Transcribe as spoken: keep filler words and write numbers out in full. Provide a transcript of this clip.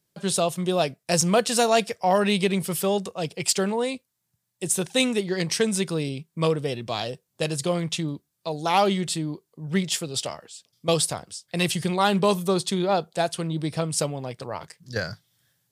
yourself and be like, as much as I like already getting fulfilled, like externally, it's the thing that you're intrinsically motivated by that is going to allow you to reach for the stars most times. And if you can line both of those two up, that's when you become someone like The Rock. Yeah.